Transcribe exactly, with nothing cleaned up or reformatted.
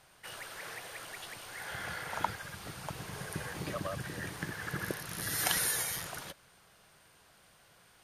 Come up here.